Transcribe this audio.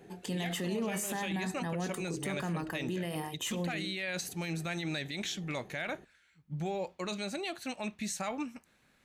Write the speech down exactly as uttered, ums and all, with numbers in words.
kinachuliwa sana na watu kutoka makabila ya Acholi. I tutaj jest moim zdaniem największy bloker, bo rozwiązanie, o którym on pisał,